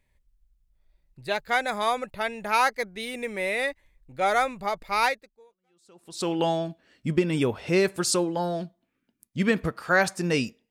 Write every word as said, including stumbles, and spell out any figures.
जखन हम ठंढाक दिनमे गरम भफाइत Coke for so long, you've been in your head for so long, you've been procrastinating